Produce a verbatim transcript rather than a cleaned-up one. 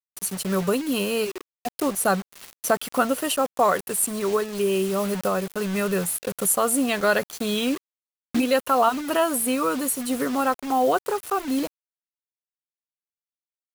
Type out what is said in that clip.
senti meu banheiro, tudo, sabe? Só que quando fechou a porta, assim, eu olhei ao redor e falei, meu Deus, eu tô sozinha agora aqui. A família tá lá no Brasil, eu decidi vir morar com uma outra família.